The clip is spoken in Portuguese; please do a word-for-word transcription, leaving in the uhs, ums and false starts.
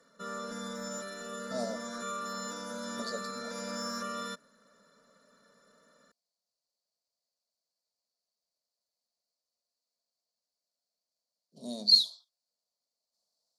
Ah, exatamente. Isso.